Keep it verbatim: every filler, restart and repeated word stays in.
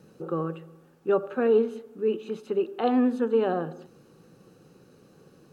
God, your praise reaches to the ends of the earth.